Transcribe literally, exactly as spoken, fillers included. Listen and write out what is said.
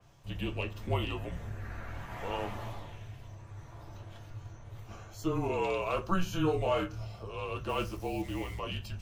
to get like twenty of them. Um, so uh, I appreciate all my uh, guys that follow me on my YouTube